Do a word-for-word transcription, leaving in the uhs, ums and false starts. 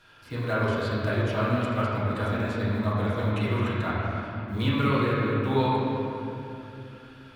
Siempre a los sesenta y ocho años tras complicaciones en una operación quirúrgica. Miembro del dúo